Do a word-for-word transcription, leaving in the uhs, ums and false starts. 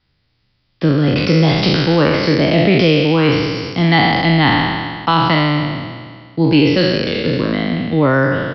the like domestic voice or the everyday voice, and that and that often will be associated with women or